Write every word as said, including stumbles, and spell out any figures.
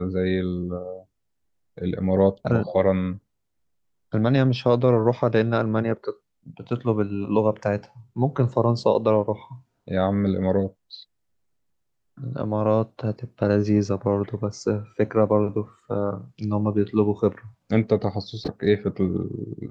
زي ال- الإمارات أل- مؤخرا. ألمانيا مش هقدر أروحها لأن ألمانيا بت- بتطلب اللغة بتاعتها. ممكن فرنسا أقدر أروحها. يا عم الإمارات. الإمارات هتبقى لذيذة برضو، بس فكرة برضو في إن هما بيطلبوا خبرة. أنت تخصصك إيه في